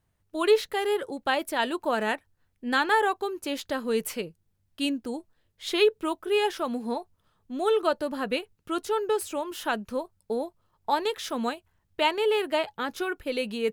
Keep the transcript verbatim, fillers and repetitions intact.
পরিষ্কারের উপায় চালু করার নানারকম চেষ্টা হয়েছে, কিন্তু সেই প্রক্রিয়াসমূহ মূলগতভাবে প্রচণ্ড শ্রমসাধ্য ও অনেক সময় প্যানেলের গায়ে আঁচড় ফেলে গিয়েছে।